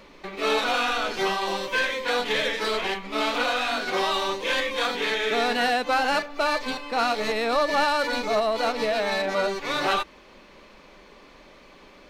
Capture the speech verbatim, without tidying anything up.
Je n'ai pas la petite carrée au bras du bord d'arrière.